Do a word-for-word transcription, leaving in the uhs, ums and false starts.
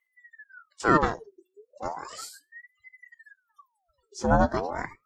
じゃあ、よし。その中には、